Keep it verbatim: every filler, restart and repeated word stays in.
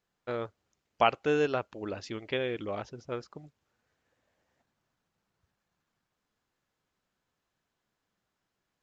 eh, parte de la población que lo hace, ¿sabes cómo?